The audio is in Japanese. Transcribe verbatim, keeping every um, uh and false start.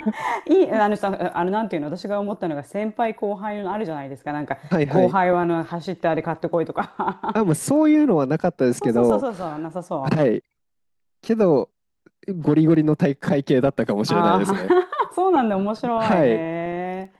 いい、あのさ、あの、なんていうの、私が思ったのが、先輩後輩のあるじゃないですか。なんか、後はいはい。輩はあの、走ってあれ買ってこいとか。あ、もうそういうのはなかったですそうそうそうけど、そうそう、なさそう。はい。けど、ゴリゴリの体育会系だったかもしれないああ、ですね。そうなんだ、面白い。へはい。え。